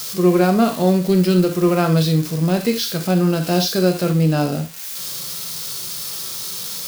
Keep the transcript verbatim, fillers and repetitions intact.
programa o un conjunt de programes informàtics que fan una tasca determinada.